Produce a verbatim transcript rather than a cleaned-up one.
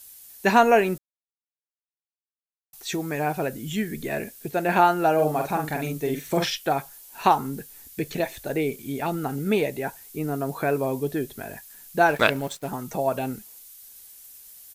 Det handlar inte om att Tjomme i det här fallet ljuger, utan det handlar om att han kan inte i första hand bekräfta det i annan media innan de själva har gått ut med det. Därför Nej. måste han ta den